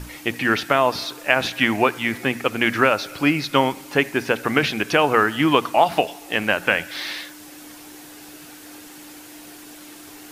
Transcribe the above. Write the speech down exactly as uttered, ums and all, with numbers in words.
If your spouse asks you what you think of the new dress, please don't take this as permission to tell her you look awful in that thing.